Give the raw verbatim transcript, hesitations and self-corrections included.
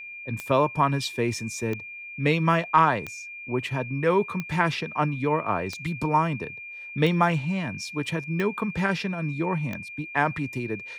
and fell upon his face and said, May my eyes, which had no compassion on your eyes, be blinded. May my hands, which had no compassion on your hands, be amputated.